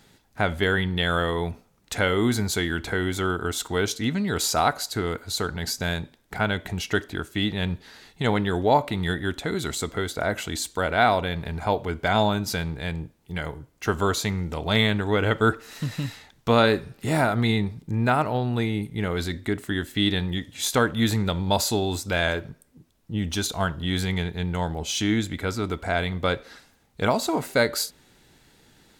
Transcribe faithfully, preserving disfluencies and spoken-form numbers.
have very narrow toes, and so your toes are, are squished. Even your socks, to a certain extent, kind of constrict your feet. And you know, when you're walking, your your toes are supposed to actually spread out and, and help with balance and and you know, traversing the land or whatever. But yeah, I mean, not only, you know, is it good for your feet, and you, you start using the muscles that you just aren't using in, in normal shoes because of the padding, but it also affects